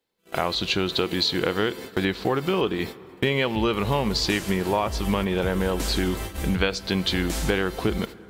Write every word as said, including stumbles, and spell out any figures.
I also chose W S U Everett for the affordability. Being able to live at home has saved me lots of money that I'm able to invest into better equipment.